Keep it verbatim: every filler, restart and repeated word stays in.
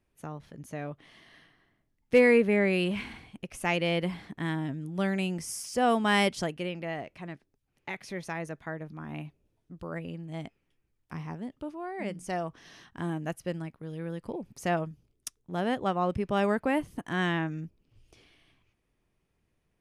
itself. And so very, very excited, um, learning so much, like getting to kind of exercise a part of my brain that I haven't before. Mm-hmm. And so um, that's been like really, really cool. So love it. Love all the people I work with. Um,